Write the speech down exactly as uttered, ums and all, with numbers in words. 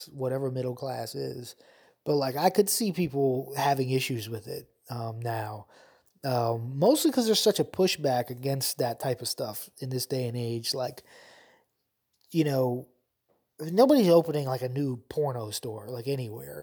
whatever middle class is. But like I could see people having issues with it um, now, um, mostly because there's such a pushback against that type of stuff in this day and age. Like, you know, nobody's opening like a new porno store like anywhere.